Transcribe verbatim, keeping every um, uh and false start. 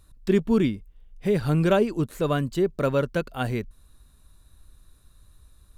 त्रिपुरी हे हंग्राई उत्सवांचे प्रवर्तक आहेत.